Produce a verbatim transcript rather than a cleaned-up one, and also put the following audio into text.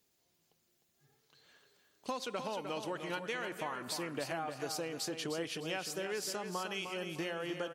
Closer to home, those working on dairy farms seem to have the same situation. Yes, there is some money in dairy, but